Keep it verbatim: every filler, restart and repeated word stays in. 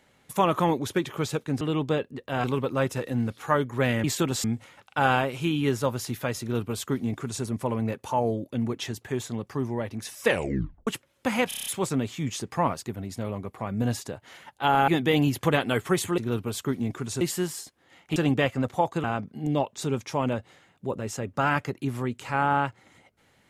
Final comment, we'll speak to Chris Hipkins a little bit uh, a little bit later in the programme. He sort of uh, he is obviously facing a little bit of scrutiny and criticism following that poll in which his personal approval ratings fell, which perhaps wasn't a huge surprise given he's no longer Prime Minister. Uh, being he's put out no press release, a little bit of scrutiny and criticism. He's sitting back in the pocket, uh, not sort of trying to, what they say, bark at every car.